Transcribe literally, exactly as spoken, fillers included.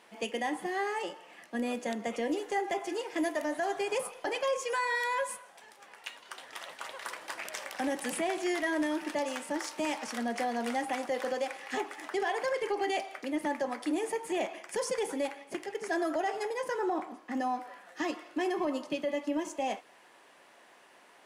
てください。お姉ちゃんたちお兄ちゃんたちに花束贈呈です。お願いします。小野津清十郎のお二人、そしてお城の長の皆さんにということで、はい、では改めてここで皆さんとも記念撮影、そしてですね、せっかくですあのご来賓の皆様もあの、はい、前の方に来ていただきまして、